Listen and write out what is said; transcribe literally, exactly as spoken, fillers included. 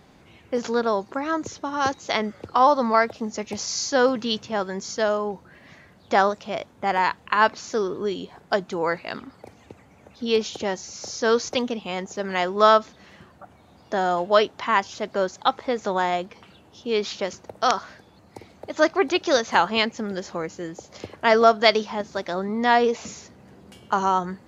There's little brown spots, and all the markings are just so detailed and so delicate that I absolutely adore him. He is just so stinking handsome, and I love the white patch that goes up his leg. He is just, ugh. It's like ridiculous how handsome this horse is. And I love that he has like a nice, um,